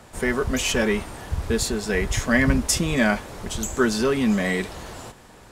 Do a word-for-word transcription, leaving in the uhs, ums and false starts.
favorite machete. This is a Tramontina, which is Brazilian made.